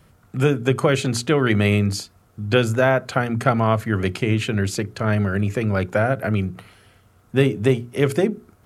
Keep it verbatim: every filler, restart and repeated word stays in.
The the question still remains, does that time come off your vacation or sick time or anything like that? I mean, they they if they